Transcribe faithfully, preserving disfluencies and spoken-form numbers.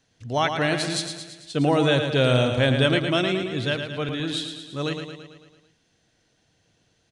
Block grants, some more of that uh, pandemic money. Is that what it is, Lily?